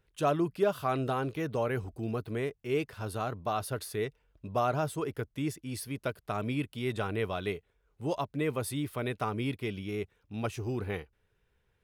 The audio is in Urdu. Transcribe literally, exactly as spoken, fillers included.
چالوکیہ خاندان کے دور حکومت میں ایک ہزار باسٹھ سے بارہ سو اکتیس عیسوی تک تعمیر کیے جانے والے وہ اپنے وسیع فن تعمیر کے لیے مشہور ہیں۔